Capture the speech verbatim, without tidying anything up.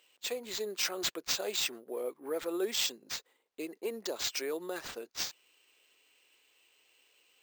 changes in transportation work, revolutions in industrial methods.